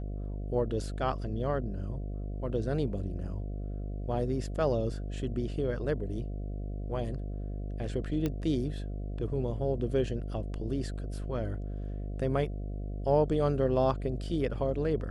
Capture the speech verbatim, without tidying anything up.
or does Scotland Yard know, or does anybody know, why these fellows should be here at liberty, when, as reputed thieves, to whom a whole division of police could swear, they might all be under lock and key at hard labor?